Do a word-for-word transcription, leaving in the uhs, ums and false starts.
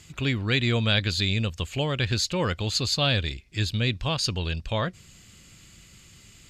Weekly radio magazine of the Florida Historical Society is made possible in part